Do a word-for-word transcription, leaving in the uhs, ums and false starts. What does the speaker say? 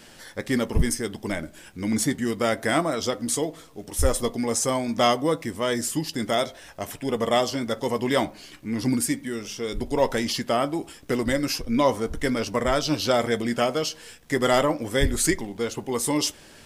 Aqui na província do Cunene, no município da Cama, já começou o processo de acumulação de água que vai sustentar a futura barragem da Cova do Leão. Nos municípios do Coroca e Chitado, pelo menos nove pequenas barragens já reabilitadas quebraram o velho ciclo das populações